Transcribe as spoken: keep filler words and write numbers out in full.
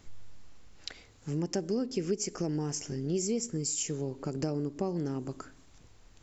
в мотоблоке вытекло масло неизвестно из чего когда он упал на бок